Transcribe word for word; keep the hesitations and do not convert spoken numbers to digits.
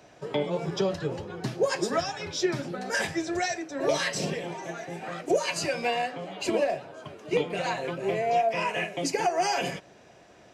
Oh, for John too. Watch running him. shoes, man. He's ready to run. Watch him. Watch him, man. Show me that. You got it, man. Yeah, got it. He's got to run.